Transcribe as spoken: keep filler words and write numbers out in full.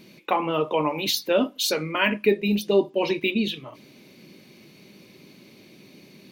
Com a economista s'emmarca dins del positivisme.